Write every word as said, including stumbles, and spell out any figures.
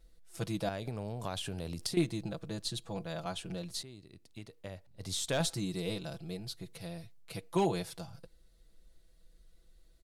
fordi der er ikke nogen rationalitet i den, og på det her tidspunkt er rationalitet et, et af, af de største idealer, et menneske kan, kan gå efter.